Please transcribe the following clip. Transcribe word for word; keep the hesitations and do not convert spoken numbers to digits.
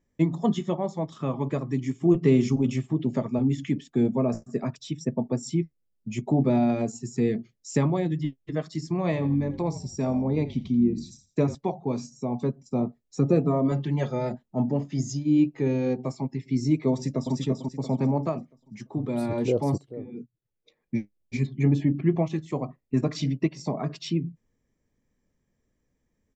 Une grande différence entre regarder du foot et jouer du foot ou faire de la muscu, parce que voilà, c'est actif, c'est pas passif. Du coup, bah, c'est c'est- c'est un moyen de divertissement et en même temps, c'est c'est un moyen qui, qui c'est un sport, quoi. Ça, en fait, ça, ça t'aide à maintenir euh, un bon physique, euh, ta santé physique et aussi ta santé, ta santé mentale. Du coup, C'est bah, je clair, c'est pense que clair. je, je me suis plus penché sur les activités qui sont actives